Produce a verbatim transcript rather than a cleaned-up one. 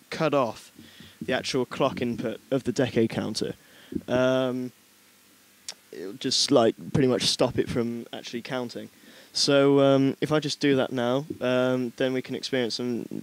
cut off the actual clock input of the decade counter. Um, it'll just like pretty much stop it from actually counting. So um, if I just do that now, um, then we can experience some